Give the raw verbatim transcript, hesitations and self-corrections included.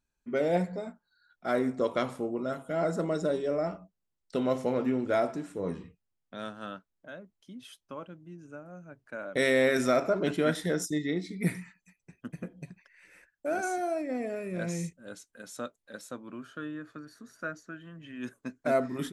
Aberta, aí toca fogo na casa, mas aí ela toma a forma de um gato e foge. Aham. É, que história bizarra, cara. É, exatamente, eu achei assim, gente. Essa, Ai, ai, ai, essa, ai. essa, essa, essa bruxa ia fazer sucesso hoje em dia. A bruxa